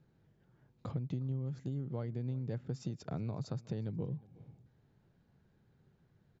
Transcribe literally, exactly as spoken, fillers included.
Continuously widening deficits are not sustainable.